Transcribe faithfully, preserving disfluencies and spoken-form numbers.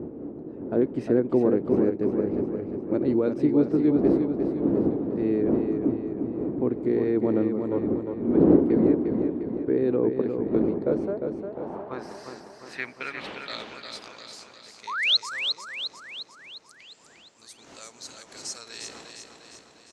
A ver, quisieran como recordarte, güey. Bueno, igual si gustas, yo empiezo. Eh, porque, bueno, bueno, no es porque bien, bien, pero, por ejemplo, en mi casa, pues siempre nos juntábamos las cosas. De que cada sábado nos juntábamos en la casa de,